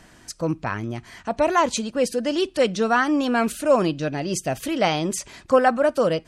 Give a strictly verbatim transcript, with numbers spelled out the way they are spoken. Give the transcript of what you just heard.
Compagna. A parlarci di questo delitto è Giovanni Manfroni, giornalista freelance, collaboratore